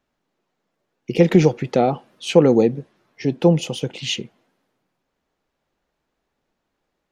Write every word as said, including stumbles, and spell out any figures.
Et quelques jours plus tard, sur le web, je tombe sur ce cliché.